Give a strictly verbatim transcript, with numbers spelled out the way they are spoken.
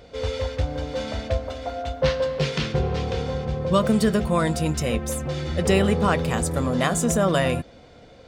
Welcome to the Quarantine Tapes, a daily podcast from Onassis, L A,